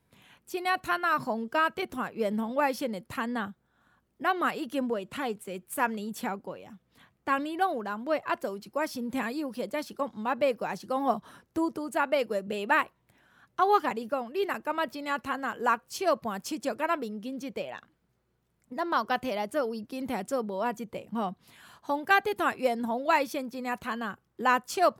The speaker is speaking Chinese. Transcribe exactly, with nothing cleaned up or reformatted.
即领摊仔逢甲得传远红外线的摊仔，咱嘛已经卖太济，十年超过啊。逐年拢有人买，啊，就有一寡新听友或者是讲毋捌买过，也是讲吼拄拄才买过，袂歹。啊，我甲你讲，你若感觉即领摊仔六尺半七尺，敢若面巾即块啦。咱嘛有甲摕来做围巾，摕来做帽仔即块吼。逢甲得传远红外线即领摊仔六尺